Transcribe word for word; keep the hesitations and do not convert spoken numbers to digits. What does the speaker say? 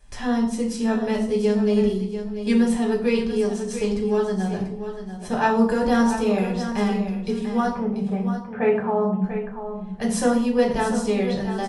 time since you have met the young lady. You must have a great deal to say to one another. So I will go downstairs, and if you want anything, pray call me. And so he went downstairs and left.